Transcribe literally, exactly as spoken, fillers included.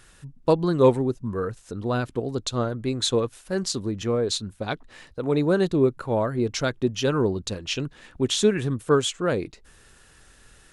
bubbling over with mirth, and laughed all the time, being so offensively joyous, in fact, that when he went into a car he attracted general attention, which suited him first-rate.